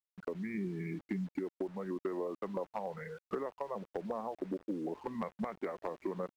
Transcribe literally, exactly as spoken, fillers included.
ก็มีสิ่งเจือปนมาอยู่แต่ว่าสำหรับเฮาเนี่ยเวลาเขานำเข้ามาเฮาก็บ่ฮู้ว่าเขานำมาจากภาคส่วนใด